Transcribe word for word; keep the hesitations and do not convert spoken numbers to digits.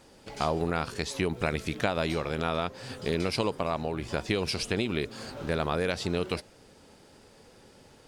a una gestión planificada y ordenada, eh, no solo para la movilización sostenible de la madera, sino otros